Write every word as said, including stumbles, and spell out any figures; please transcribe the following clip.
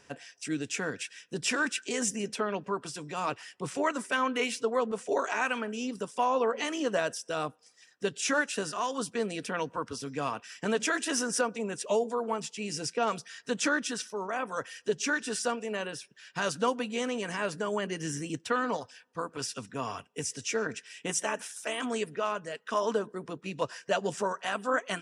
through the church. The church is the eternal purpose of God. Before the foundation of the world, before Adam and Eve, the fall, or any of that stuff, the church has always been the eternal purpose of God. And the church isn't something that's over once Jesus comes. The church is forever. The church is something that is, has no beginning and has no end. It is the eternal purpose of God. It's the church. It's that family of God, that called out group of people that will forever and